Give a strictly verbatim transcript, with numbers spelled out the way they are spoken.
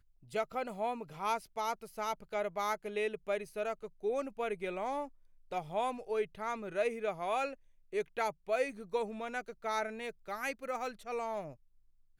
जखन हम घास पात साफ करबाक लेल परिसरक कोन पर गेलहुँ तऽ हम ओहिठाम रहि रहल एकटा पैघ गहुमनक कारणे काँपि रहल छलहुँ।